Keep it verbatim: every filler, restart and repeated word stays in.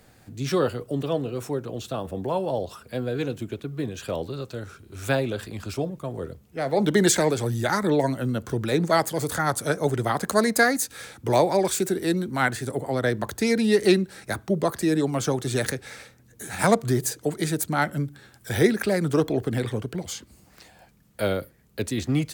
Die zorgen onder andere voor het ontstaan van blauwalg. En wij willen natuurlijk dat de binnenschelde, dat er veilig in gezwommen kan worden. Ja, want de binnenschelde is al jarenlang een uh, probleemwater als het gaat uh, over de waterkwaliteit. Blauwalg zit erin, maar er zitten ook allerlei bacteriën in. Ja, poepbacteriën om maar zo te zeggen. Helpt dit of is het maar een hele kleine druppel op een hele grote plas? Uh, het is niet